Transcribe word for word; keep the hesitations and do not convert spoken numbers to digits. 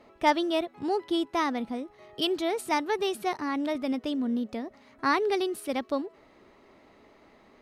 கவிஞர் மு கீதா அவர்கள் இன்று சர்வதேச ஆண்கள் தினத்தை முன்னிட்டு ஆண்களின் சிறப்பும்